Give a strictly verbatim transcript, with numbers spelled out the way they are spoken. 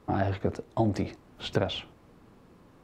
maar eigenlijk het anti-stress.